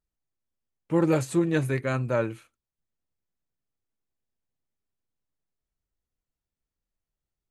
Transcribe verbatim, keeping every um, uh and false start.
Por las uñas de Gandalf.